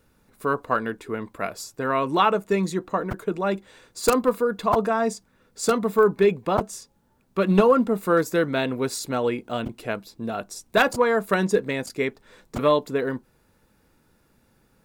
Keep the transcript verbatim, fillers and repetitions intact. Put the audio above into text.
for a partner to impress. There are a lot of things your partner could like. Some prefer tall guys, some prefer big butts, but no one prefers their men with smelly, unkempt nuts. That's why our friends at Manscaped developed their